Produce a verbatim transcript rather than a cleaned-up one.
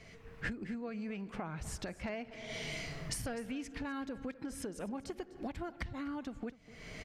who, who are you in Christ, okay? So these cloud of witnesses, and what, are the, what were a cloud of witnesses?